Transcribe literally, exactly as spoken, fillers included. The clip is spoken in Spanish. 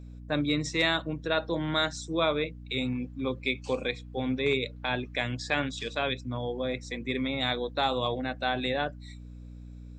también sea un trato más suave en lo que corresponde al cansancio, ¿sabes? No voy a sentirme agotado a una tal edad